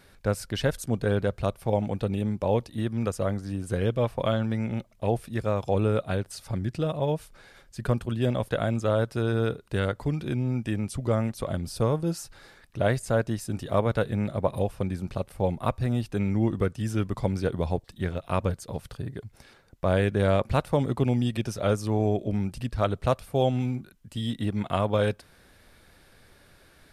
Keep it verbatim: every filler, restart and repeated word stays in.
Das Geschäftsmodell der Plattformunternehmen baut eben, das sagen sie selber vor allen Dingen, auf ihrer Rolle als Vermittler auf. Sie kontrollieren auf der einen Seite der KundInnen den Zugang zu einem Service. Gleichzeitig sind die ArbeiterInnen aber auch von diesen Plattformen abhängig, denn nur über diese bekommen sie ja überhaupt ihre Arbeitsaufträge. Bei der Plattformökonomie geht es also um digitale Plattformen, die eben Arbeit